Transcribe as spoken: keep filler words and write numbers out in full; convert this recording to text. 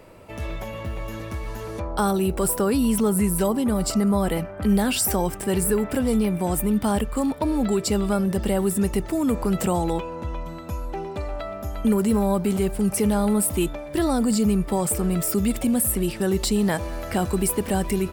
Ali postoji izlaz iz ove noćne more. Naš softver za upravljanje voznim parkom omogućava vam da preuzmete punu kontrolu. Nudimo obilje funkcionalnosti prilagođenim poslovnim subjektima svih veličina kako biste pratili